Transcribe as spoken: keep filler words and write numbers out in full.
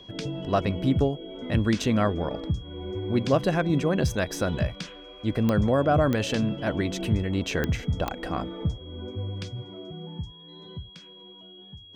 loving people, and reaching our world. We'd love to have you join us next Sunday. You can learn more about our mission at reach community church dot com.